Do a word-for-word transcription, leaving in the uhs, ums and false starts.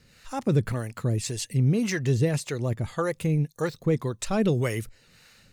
top of the current crisis, a major disaster like a hurricane, earthquake, or tidal wave